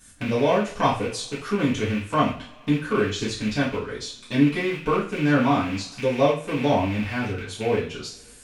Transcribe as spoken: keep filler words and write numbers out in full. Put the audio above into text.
and the large profits accruing to him from it encouraged his contemporaries, and gave birth in their minds to the love for long and hazardous voyages.